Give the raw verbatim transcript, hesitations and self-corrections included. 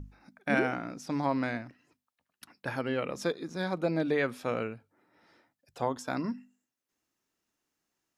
Mm. Eh, som har med det här att göra. Så, så jag hade en elev för ett tag sedan.